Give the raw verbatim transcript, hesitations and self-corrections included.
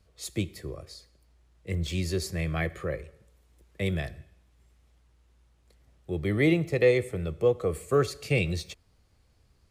Speak to us. In Jesus' name I pray. Amen. We'll be reading today from the book of First Kings,